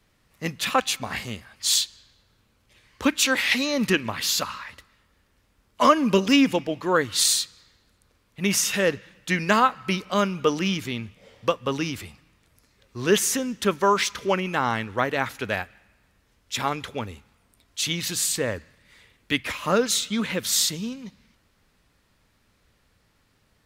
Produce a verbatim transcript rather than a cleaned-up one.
and touch my hands. Put your hand in my side. Unbelievable grace. And he said, do not be unbelieving, but believing. Listen to verse twenty-nine right after that. John twenty. Jesus said, because you have seen,